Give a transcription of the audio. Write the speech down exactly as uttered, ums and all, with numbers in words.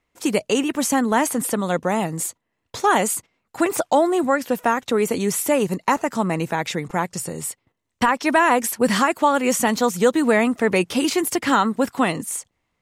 fifty to eighty percent less than similar brands. Plus, Quince only works with factories that use safe and ethical manufacturing practices. Pack your bags with high-quality essentials you'll be wearing for vacations to come with Quince.